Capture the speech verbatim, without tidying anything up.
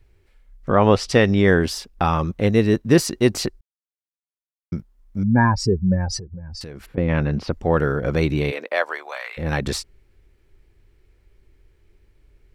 for almost ten years. Um, and it, it this it's massive, massive, massive fan and supporter of A D A in every way. And I just